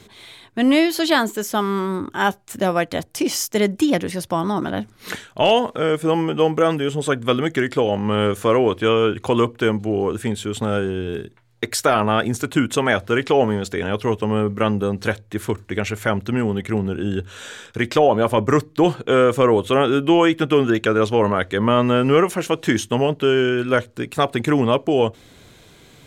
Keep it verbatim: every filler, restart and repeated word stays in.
Men nu så känns det som att det har varit rätt tyst. Är det det du ska spana om, eller? Ja, för de, de brände ju som sagt väldigt mycket reklam förra året. Jag kollade upp det på, det finns ju såna här externa institut som mäter reklaminvesteringar. Jag tror att de brände en trettio, fyrtio, kanske femtio miljoner kronor i reklam, i alla fall brutto förra året. Så då gick det inte att undvika deras varumärke. Men nu har det faktiskt varit tyst. De har inte lagt knappt en krona på